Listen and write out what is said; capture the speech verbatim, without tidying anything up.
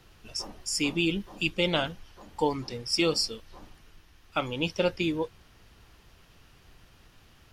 Civil y Penal, Contencioso Administrativo